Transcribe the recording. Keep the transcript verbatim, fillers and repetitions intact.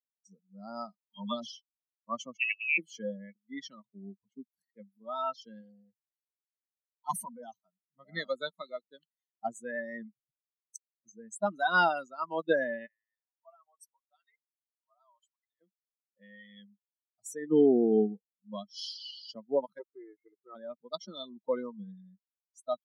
זה היה ממש ממש ממש חשוב שהרגיש שאנחנו פשוט חברה שעפה ביחד. מגניב, אז איך חגגתם? אז סתם, זה היה מאוד הכל היה מאוד ספונטני, הכל היה ממש מגניב. עשינו בשבוע וחצי שלפני עליית פרודקשן, היה לנו כל יום סטאט